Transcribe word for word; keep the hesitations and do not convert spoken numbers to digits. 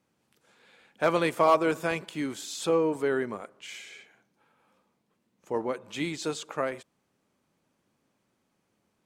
Heavenly Father, thank you so very much for what Jesus Christ